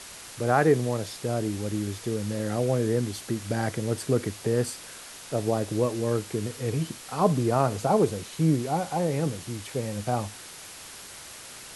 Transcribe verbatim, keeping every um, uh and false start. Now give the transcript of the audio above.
But I didn't want to study what he was doing there. I wanted him to speak back and let's look at this of like what worked. And, and he, I'll be honest, I was a huge, I, I am a huge fan of how